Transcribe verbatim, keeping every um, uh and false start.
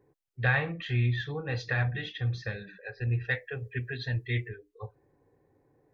Daintree soon established himself as an effective representative of